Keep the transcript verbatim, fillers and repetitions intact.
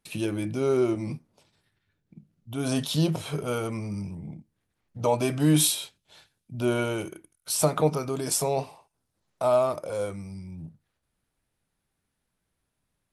qu'il y avait deux, deux équipes euh, dans des bus de cinquante adolescents à, euh,